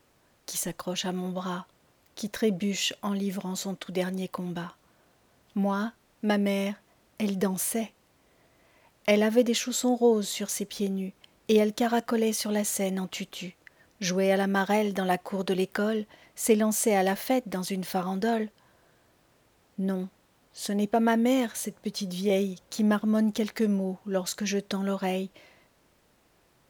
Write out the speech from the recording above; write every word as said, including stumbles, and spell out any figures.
qui s'accroche à mon bras, qui trébuche en livrant son tout dernier combat. Moi, ma mère, elle dansait. Elle avait des chaussons roses sur ses pieds nus, et elle caracolait sur la scène en tutu, jouait à la marelle dans la cour de l'école, s'élançait à la fête dans une farandole. Non, ce n'est pas ma mère, cette petite vieille, qui marmonne quelques mots lorsque je tends l'oreille.